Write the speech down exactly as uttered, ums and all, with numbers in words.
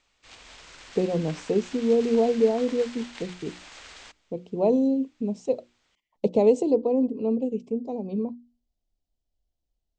Pero no sé si huele igual de agrio que usted, sí. Porque igual, no sé. Es que a veces le ponen nombres distintos a la misma.